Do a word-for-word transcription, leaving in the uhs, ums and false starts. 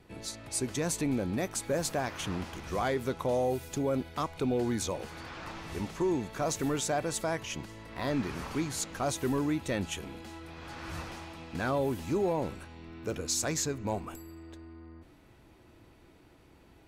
suggesting the next best action to drive the call to an optimal result, improve customer satisfaction, and increase customer retention. Now you own the decisive moment.